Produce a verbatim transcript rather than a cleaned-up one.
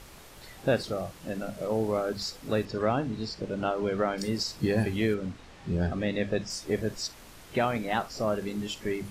That's right, and uh, all roads lead to Rome. You just got to know where Rome is yeah. for you. And yeah. I mean, if it's if it's going outside of industry